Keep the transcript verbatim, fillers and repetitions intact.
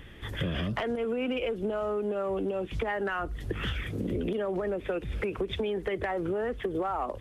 Uh-huh. And there really is no no no standout, you know, winner, so to speak, which means they're diverse as well.